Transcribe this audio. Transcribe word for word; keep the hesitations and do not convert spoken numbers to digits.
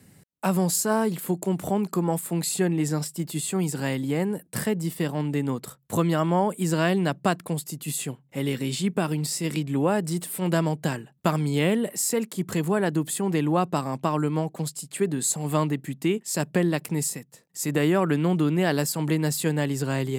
Avant ça, il faut comprendre comment fonctionnent les institutions israéliennes, très différentes des nôtres. Premièrement, Israël n'a pas de constitution. Elle est régie par une série de lois dites fondamentales. Parmi elles, celle qui prévoit l'adoption des lois par un parlement constitué de cent vingt députés s'appelle la Knesset. C'est d'ailleurs le nom donné à l'Assemblée nationale israélienne.